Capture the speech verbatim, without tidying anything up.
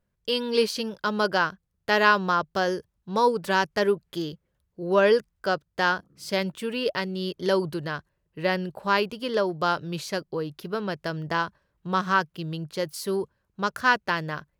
ꯏꯪ ꯂꯤꯁꯤꯡ ꯑꯃꯒ ꯇꯔꯥꯃꯥꯄꯜ ꯃꯧꯗ꯭ꯔꯥꯇꯔꯨꯛꯀꯤ ꯋꯥꯔꯜꯗ ꯀꯞꯇ ꯁꯦꯟꯆꯨꯔꯤ ꯑꯅꯤ ꯂꯧꯗꯨꯅ ꯔꯟ ꯈ꯭ꯋꯥꯏꯗꯒꯤ ꯂꯧꯕ ꯃꯤꯁꯛ ꯑꯣꯏꯈꯤꯕ ꯃꯇꯝꯗ ꯃꯍꯥꯛꯀꯤ ꯃꯤꯡꯆꯠꯁꯨ ꯃꯈꯥ ꯇꯥꯅ